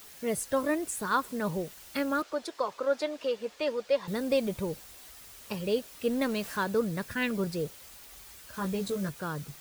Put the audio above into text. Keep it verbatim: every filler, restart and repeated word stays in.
Restaurant साफ़ न हो ऐं मां कुझु कॉकरोचनि खे हिते हुते हलंदे ॾिठो। अहिड़े किन में खाधो न खाइणु घुरिजे। खाधे जो नकाद।